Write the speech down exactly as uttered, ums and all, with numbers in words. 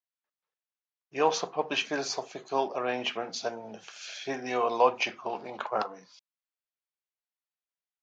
He also published philosophical arrangements and philological inquiries.